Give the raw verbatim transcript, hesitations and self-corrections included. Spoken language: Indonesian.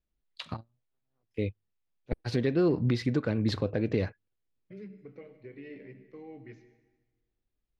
Ah, oke. Trans Jogja itu bis gitu kan, bis kota gitu ya? Hmm, betul. Jadi itu bis.